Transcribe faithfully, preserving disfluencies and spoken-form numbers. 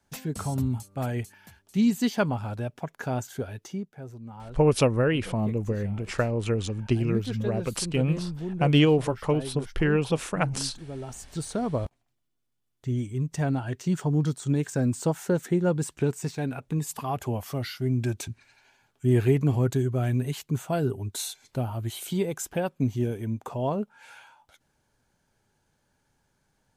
Willkommen bei Die Sichermacher, der Podcast für I T-Personal. Poets are very fond of wearing the trousers of dealers in rabbit skins and the overcoats of peers of friends. Die interne I T vermutet zunächst einen Softwarefehler, bis plötzlich ein Administrator verschwindet. Wir reden heute über einen echten Fall und da habe ich vier Experten hier im Call.